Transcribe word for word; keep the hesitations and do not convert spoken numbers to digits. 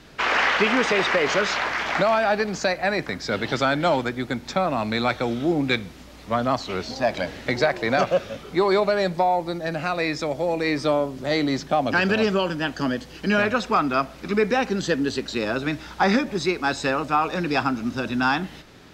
Did you say spacious? No, I, I didn't say anything, sir, because I know that you can turn on me like a wounded rhinoceros. Exactly. Exactly. Now, you're, you're very involved in, in Halley's or Hawley's or Haley's comet. I'm very involved in that comet. You know, yeah. I just wonder, it'll be back in seventy-six years. I mean, I hope to see it myself. I'll only be one hundred thirty-nine.